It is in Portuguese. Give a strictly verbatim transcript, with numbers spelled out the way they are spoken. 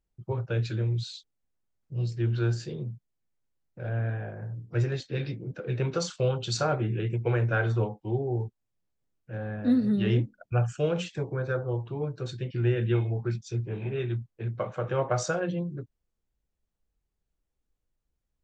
Importante ler uns, uns livros assim. É, mas ele, ele, ele tem muitas fontes, sabe? Aí tem comentários do autor, e aí Uhum. na fonte tem o comentário do autor, então você tem que ler ali alguma coisa para você entender. Ele, ele pa- tem uma passagem,